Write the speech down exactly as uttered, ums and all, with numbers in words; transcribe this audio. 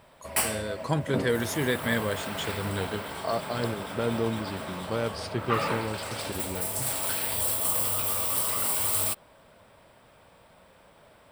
e, komplo teorisi üretmeye başlamış adamın öyle. A- aynen ben de onu diyecektim. Bayağı bir spekülasyona başlamıştır illa.